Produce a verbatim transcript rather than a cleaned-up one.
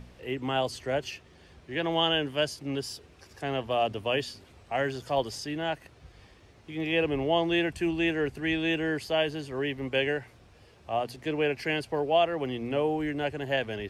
eight mile stretch. You're going to want to invest in this kind of uh, device. Ours is called a C N O C. You can get them in one liter, two liter, or three liter sizes, or even bigger. Uh, it's a good way to transport water when you know you're not going to have any.